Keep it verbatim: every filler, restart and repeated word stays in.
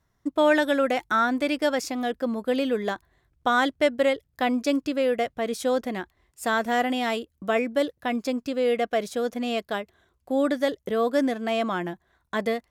കൺപോളകളുടെ ആന്തരിക വശങ്ങൾക്ക് മുകളിലുള്ള പാൽപെബ്രൽ കൺജങ്ക്റ്റിവയുടെ പരിശോധന സാധാരണയായി ബൾബൽ കൺജങ്ക്റ്റിവയുടെ പരിശോധനയേക്കാൾ കൂടുതൽ രോഗനിർണയമാണ്, അത്